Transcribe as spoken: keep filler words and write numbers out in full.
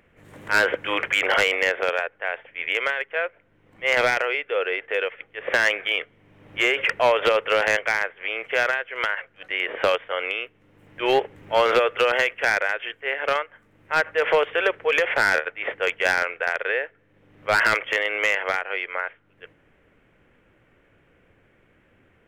از دوربین‌های نظارت تصویری مرکز، محورهای دارای ترافیک سنگین، یک آزادراه قزوین کرج محدوده ساسانی، دو آزادراه کرج تهران حد فاصل پل فردیس تا گرم دره و همچنین محورهای مسدود